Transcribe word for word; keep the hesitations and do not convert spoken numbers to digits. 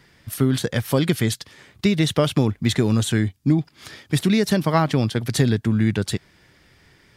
følelse af folkefest? Det er det spørgsmål, vi skal undersøge nu. Hvis du lige har tændt for radioen, så kan jeg fortælle, at du lytter til